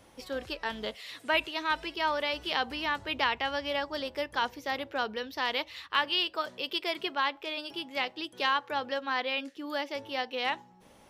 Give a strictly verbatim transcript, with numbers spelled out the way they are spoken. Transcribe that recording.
Store के अंदर। But यहाँ पे क्या हो रहा है कि अभी यहाँ पे डाटा वगैरह को लेकर काफ़ी सारे प्रॉब्लम्स आ रहे हैं। आगे एक एक करके बात करेंगे कि एग्जैक्टली क्या प्रॉब्लम आ रहा है एंड क्यों ऐसा किया गया है।